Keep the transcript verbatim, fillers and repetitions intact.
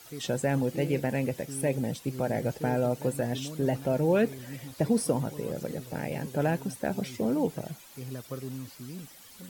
és az elmúlt egy évben rengeteg szegmens, iparágat, vállalkozást letarolt. Te huszonhat éve vagy a pályán. Találkoztál hasonlóval?